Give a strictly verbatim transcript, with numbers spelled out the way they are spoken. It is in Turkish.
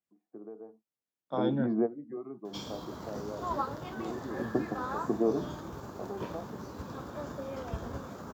Mısır'da da Aynen. izlerini görürüz onu sadece.